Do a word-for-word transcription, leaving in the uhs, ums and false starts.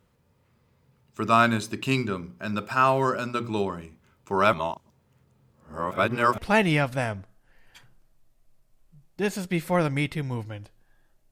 For thine is the kingdom, and the power, and the glory, forever. Plenty of them. This is before the Me Too movement.